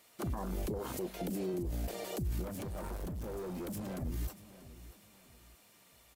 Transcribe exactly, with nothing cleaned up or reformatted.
I'm closer to you. When you have control of your mind.